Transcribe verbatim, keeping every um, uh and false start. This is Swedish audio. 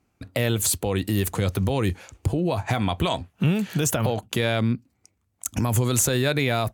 Elfsborg I F K Göteborg på hemmaplan. Mm, det stämmer. Och eh, man får väl säga det att